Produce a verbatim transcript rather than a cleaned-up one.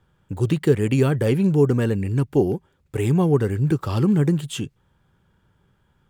குதிக்க ரெடியா diving board மேல நின்னப்போ பிரேமாவோட ரெண்டு காலும் நடுங்கிச்சு.